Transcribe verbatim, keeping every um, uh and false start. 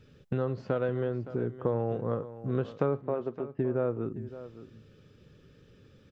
Não necessariamente com. a- Mas estás a falar da produtividade.